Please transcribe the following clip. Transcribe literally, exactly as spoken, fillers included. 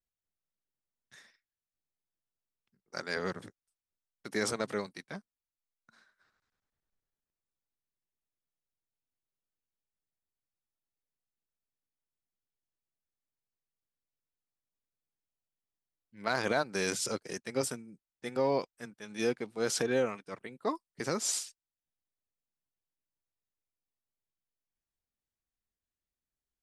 Dale, perfecto. ¿Tú tienes una preguntita? Más grandes. Ok, tengo, sen- tengo entendido que puede ser el ornitorrinco, quizás.